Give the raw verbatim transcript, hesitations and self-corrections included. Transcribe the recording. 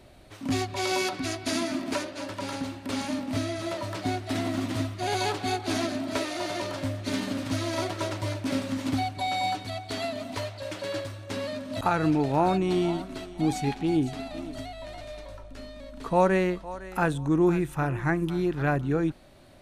ارمغان موسیقی کار از گروه فرهنگی رادیویی